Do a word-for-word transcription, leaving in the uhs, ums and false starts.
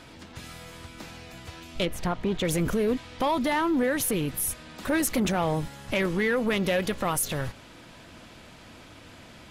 Its top features include fold-down rear seats, cruise control, a rear window defroster,